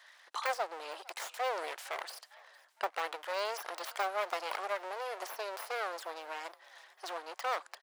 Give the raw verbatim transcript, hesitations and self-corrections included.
puzzled me extremely at first, but by degrees I discovered that he uttered many of the same sounds when he read as when he talked.